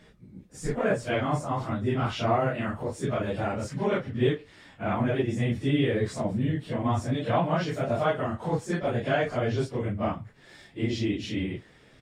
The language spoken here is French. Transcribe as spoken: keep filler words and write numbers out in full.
C'est quoi la différence entre un démarcheur et un courtier hypothécaire? Parce que pour le public, euh, on avait des invités euh, qui sont venus qui ont mentionné que oh, moi, j'ai fait affaire qu'un courtier hypothécaire travaille juste pour une banque. Et j'ai...